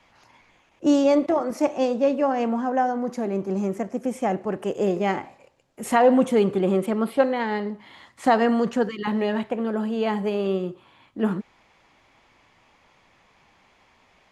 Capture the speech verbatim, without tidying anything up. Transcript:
Y entonces ella y yo hemos hablado mucho de la inteligencia artificial porque ella sabe mucho de inteligencia emocional, sabe mucho de las nuevas tecnologías de los